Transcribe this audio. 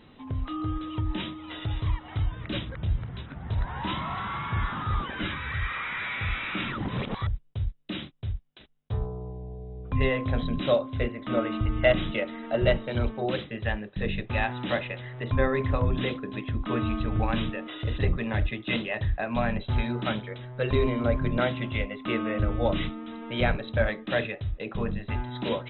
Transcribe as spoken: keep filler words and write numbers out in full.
Here comes some top physics knowledge to test you. A lesson on forces and the push of gas pressure. This very cold liquid which will cause you to wonder. It's liquid nitrogen, yeah, at minus two hundred. Ballooning liquid nitrogen is given a wash. The atmospheric pressure, it causes it to squash.